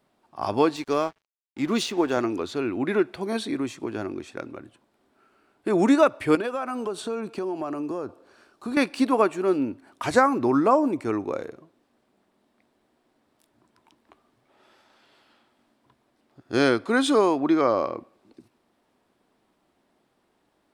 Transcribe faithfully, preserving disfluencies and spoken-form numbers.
아버지가 이루시고자 하는 것을 우리를 통해서 이루시고자 하는 것이란 말이죠. 우리가 변해가는 것을 경험하는 것, 그게 기도가 주는 가장 놀라운 결과예요. 예, 그래서 우리가